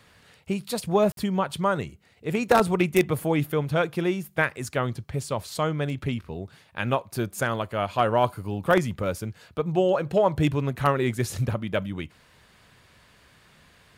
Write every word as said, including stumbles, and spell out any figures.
He's just worth too much money. If he does what he did before he filmed Hercules, that is going to piss off so many people, and not to sound like a hierarchical crazy person, but more important people than currently exist in W W E.